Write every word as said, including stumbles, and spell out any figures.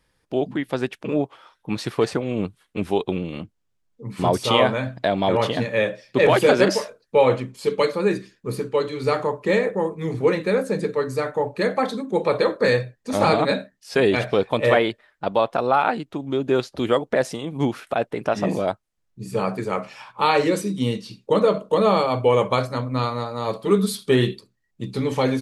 pouco e fazer tipo um, como se fosse um, um, vo- um Um futsal, maltinha. né? É uma É, uma altinha. é, Tu é, pode você fazer até po- isso? pode, você pode fazer isso. Você pode usar qualquer, qual- no vôlei é interessante, você pode usar qualquer parte do corpo, até o pé. Tu sabe, Aham. né? Sei, tipo, é quando É, tu vai, é, a bola tá lá e tu, meu Deus, tu joga o pé assim, uf, pra tentar isso. salvar. Exato, exato. Aí é o seguinte, quando a, quando a bola bate na, na, na- na altura dos peitos e tu não faz